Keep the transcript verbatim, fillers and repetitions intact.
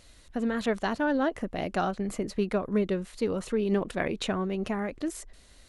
For the matter of that, I like the Bear Garden since we got rid of two or three not very charming characters.